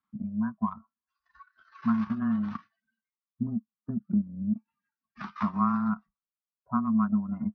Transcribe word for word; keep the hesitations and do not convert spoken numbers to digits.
มากกว่ามันก็เลยมืดตึ๊บอย่างนี้แต่ว่าถ้าเรามาดูใน